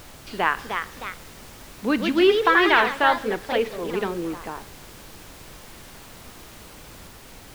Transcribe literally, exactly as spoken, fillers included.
that. that. that. Would, Would we find ourselves in a place where we don't need God?